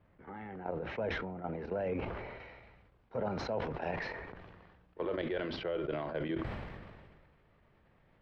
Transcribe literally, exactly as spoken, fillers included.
Iron out of the flesh wound on his leg. Put on sulfa packs. Well, let me get him started, then I'll have you...